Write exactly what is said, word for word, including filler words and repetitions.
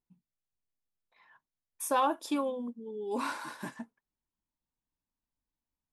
Só que o,